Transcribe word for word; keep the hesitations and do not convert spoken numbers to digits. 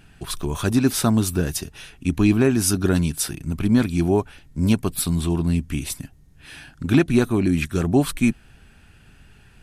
ходили в сам издате и появлялись за границей, например, его неподцензурные песни. Глеб Яковлевич Горбовский